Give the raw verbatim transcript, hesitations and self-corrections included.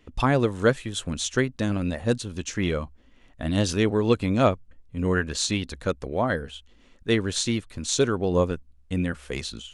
A pile of refuse went straight down on the heads of the trio, and as they were looking up, in order to see to cut the wires, they received considerable of it in their faces.